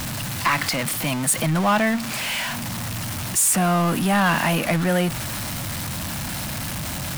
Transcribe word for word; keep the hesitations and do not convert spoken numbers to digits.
active things in the water. So yeah, I, I really